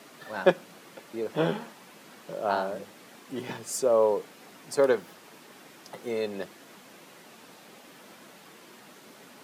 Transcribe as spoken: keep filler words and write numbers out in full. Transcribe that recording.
Wow, beautiful. uh, yeah, so sort of in